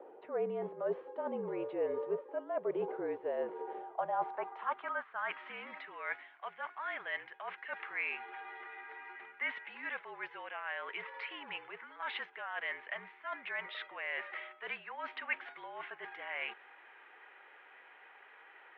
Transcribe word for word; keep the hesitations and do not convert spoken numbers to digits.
Mediterranean's most stunning regions with celebrity cruises on our spectacular sightseeing tour of the island of Capri. This beautiful resort isle is teeming with luscious gardens and sun-drenched squares that are yours to explore for the day.